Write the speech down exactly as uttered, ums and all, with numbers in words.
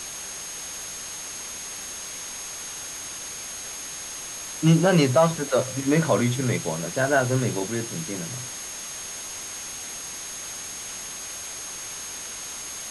你那你当时的没考虑去美国呢？加拿大跟美国不是挺近的吗？